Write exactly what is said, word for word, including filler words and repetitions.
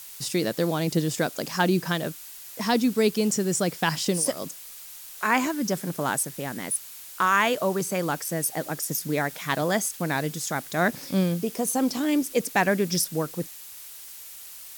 industry that they're wanting to disrupt? Like, how do you kind of, how do you break into this like fashion so, world? I have a different philosophy on this. I always say Luxus, at Luxus, we are a catalyst. We're not a disruptor mm. because sometimes it's better to just work with